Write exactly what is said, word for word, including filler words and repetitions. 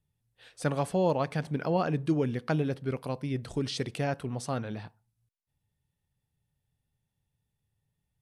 سنغافورة كانت من أوائل الدول اللي قللت بيروقراطية دخول الشركات والمصانع لها.